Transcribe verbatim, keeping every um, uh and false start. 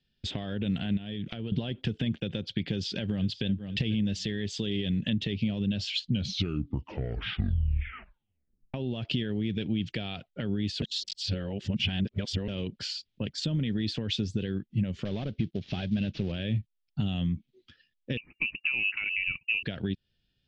hard. And, and I, I would like to think that that's because everyone's been everyone's taking been. this seriously and, and taking all the necess- necessary precautions. How lucky are we that we've got a resource, Oaks, like so many resources that are, you know, for a lot of people, five minutes away. Um, it got re-